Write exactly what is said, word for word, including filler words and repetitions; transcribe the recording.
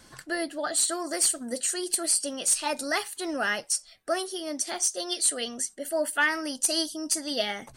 Blackbird watched all this from the tree, twisting its head left and right, blinking and testing its wings before finally taking to the air.